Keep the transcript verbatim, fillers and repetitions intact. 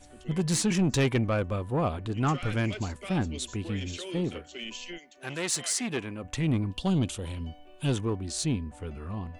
But the decision taken by Bavois did not prevent my friends speaking in his favor, and they succeeded in obtaining employment for him, as will be seen further on.